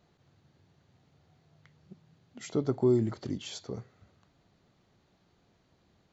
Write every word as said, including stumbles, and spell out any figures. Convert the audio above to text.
что такое электричество